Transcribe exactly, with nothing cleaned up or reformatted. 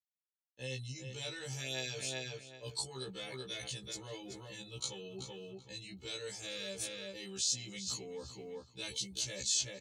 And you better have, have a quarterback that can throw in the cold, and you better have a receiving core that can catch